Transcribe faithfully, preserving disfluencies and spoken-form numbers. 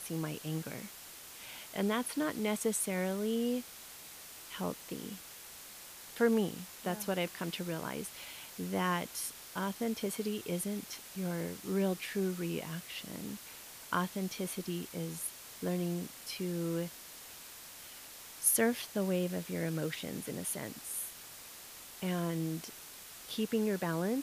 my anger. And that's not necessarily healthy. For me, that's yeah. what I've come to realize, that authenticity isn't your real true reaction. Authenticity is learning to surf the wave of your emotions, in a sense, and keeping your balance